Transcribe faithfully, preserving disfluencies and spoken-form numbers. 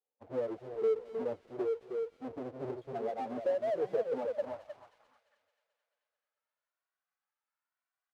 ふわふわふわふわ見てるふりしながらみたいなレシピやってましたね。